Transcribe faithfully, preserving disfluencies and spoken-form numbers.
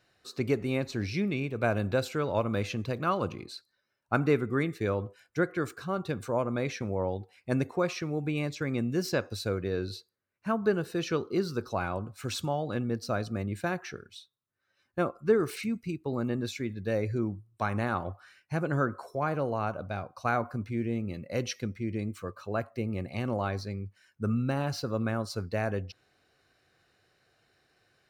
to get the answers you need about industrial automation technologies. I'm David Greenfield, Director of Content for Automation World, and the question we'll be answering in this episode is, how beneficial is the cloud for small and mid-sized manufacturers? Now, there are few people in industry today who, by now, haven't heard quite a lot about cloud computing and edge computing for collecting and analyzing the massive amounts of data